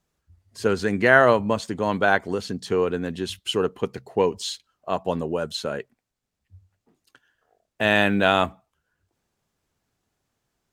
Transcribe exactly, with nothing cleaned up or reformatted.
So Zangaro must have gone back, listened to it, and then just sort of put the quotes up on the website. And uh,